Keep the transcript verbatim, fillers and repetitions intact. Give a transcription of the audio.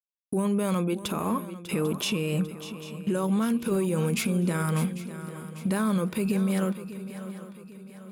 Kwon bene bito pe ocer. Lok man pe oyomo cwiny dano. Dano pe gimito